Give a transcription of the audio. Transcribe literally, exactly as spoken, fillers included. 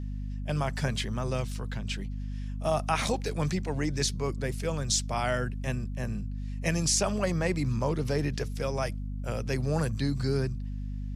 and my country, my love for country. Uh, I hope that when people read this book, they feel inspired and and and in some way maybe motivated to feel like uh, they want to do good.